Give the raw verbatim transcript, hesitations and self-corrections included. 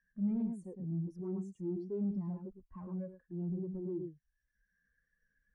The man certainly was one strangely endowed with the power of creating a belief.